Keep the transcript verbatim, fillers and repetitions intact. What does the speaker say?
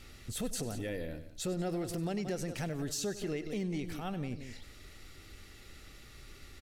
Switzerland. Yeah, yeah, yeah. So in other words, the money doesn't kind of recirculate in the economy.